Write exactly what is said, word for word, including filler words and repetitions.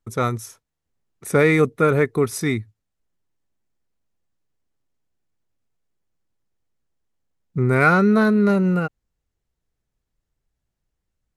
Chance. सही उत्तर है कुर्सी। ना ना ना ना।